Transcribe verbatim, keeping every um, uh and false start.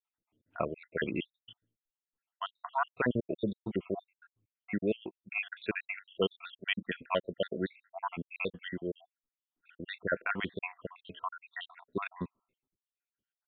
I will say this. One thing that we'll do before we will be interested in so this week and talk about reform and how we will scrap everything from the time and